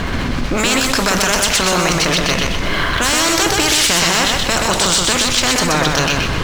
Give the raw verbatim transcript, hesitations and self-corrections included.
min kvadrat kilometrdir. Rayonda bir şəhər və otuz dörd kənd vardır.